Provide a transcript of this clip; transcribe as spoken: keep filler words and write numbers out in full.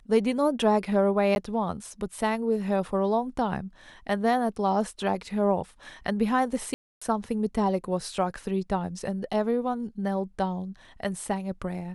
They did not drag her away at once, but sang with her for a long time, and then at last dragged her off, and behind the scenes something metallic was struck three times, and everyone knelt down and sang a prayer.